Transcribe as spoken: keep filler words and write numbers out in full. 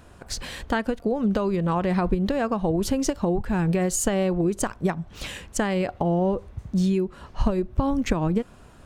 但係佢估唔到，原來我哋後邊都有一個好清晰、好強嘅社會責任，就係我要去幫助一